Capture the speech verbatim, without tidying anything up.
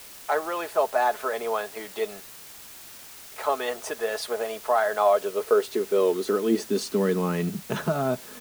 I really felt bad for anyone who didn't come into this with any prior knowledge of the first two films, or at least this storyline. Uh,